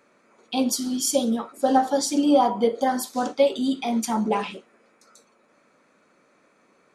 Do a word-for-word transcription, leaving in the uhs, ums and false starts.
En su diseño fue la facilidad de transporte y ensamblaje.